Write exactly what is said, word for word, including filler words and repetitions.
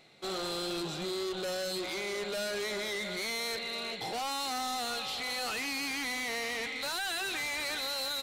أنزل إليهم خاشعين